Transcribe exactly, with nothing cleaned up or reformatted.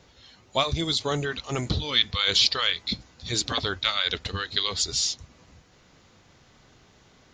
While he was rendered unemployed by a strike, his brother died of tuberculosis.